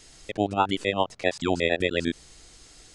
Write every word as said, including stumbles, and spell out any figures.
E può di feot questione e belenu.